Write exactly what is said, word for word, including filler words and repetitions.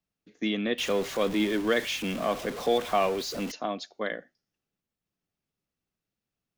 the initial for the erection of a courthouse and town square.